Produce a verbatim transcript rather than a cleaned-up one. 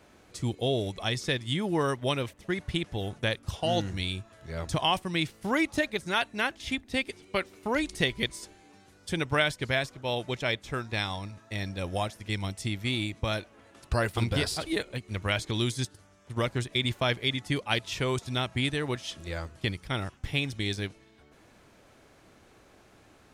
too old. I said you were one of three people that called mm. me yeah. to offer me free tickets, not not cheap tickets, but free tickets to Nebraska basketball, which I turned down and uh, watched the game on T V. But it's probably for the best. Uh, yeah, like Nebraska loses to Rutgers eighty-five eighty-two. I chose to not be there, which yeah. again, it kind of pains me as a